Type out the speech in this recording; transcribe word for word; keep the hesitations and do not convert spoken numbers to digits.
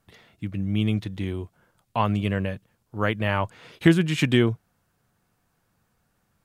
you've been meaning to do on the internet right now. Here's what you should do.